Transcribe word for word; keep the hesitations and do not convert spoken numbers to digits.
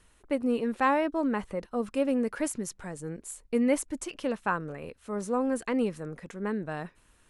been the invariable method of giving the Christmas presents in this particular family for as long as any of them could remember.